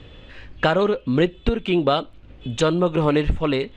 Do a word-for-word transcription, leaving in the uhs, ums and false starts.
কারোর মৃত্যুর কিংবা জন্মগ্রহণের ফলে